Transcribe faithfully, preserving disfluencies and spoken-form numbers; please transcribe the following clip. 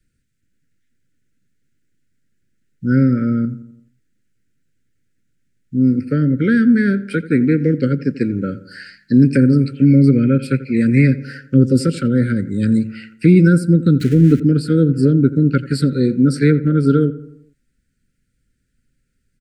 إمم، إمم. إمم، فاهمك. لا يا عم هي بشكل كبير برضه حتّة ال إن أنت لازم تكون مواظب عليها بشكل يعني هي ما بتأثّرش على أي حاجة، يعني في ناس ممكن تكون بتمارس رياضة بانتظام بيكون تركيزها آآ الناس اللي هي بتمارس رياضة